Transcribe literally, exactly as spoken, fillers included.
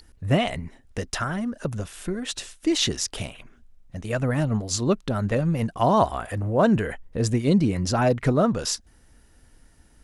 Then the time of the first fishes came, and the other animals looked on them in awe and wonder as the Indians eyed Columbus.